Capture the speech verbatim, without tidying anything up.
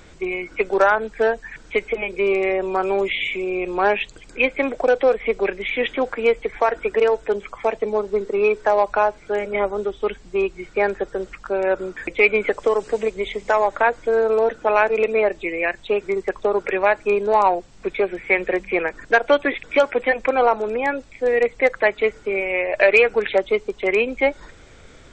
de siguranță, ce ține de mănuși, măști. Este îmbucurător, sigur, deși știu că este foarte greu, pentru că foarte mulți dintre ei stau acasă neavând o sursă de existență, pentru că cei din sectorul public, deși stau acasă, lor salariile merge, iar cei din sectorul privat, ei nu au cu ce să se întrețină. Dar totuși, cel puțin până la moment, respectă aceste reguli și aceste cerințe